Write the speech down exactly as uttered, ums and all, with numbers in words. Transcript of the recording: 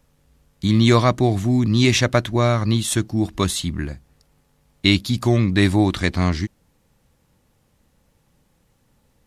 Il n'y aura pour vous ni échappatoire ni secours possible. Et quiconque des vôtres est injuste,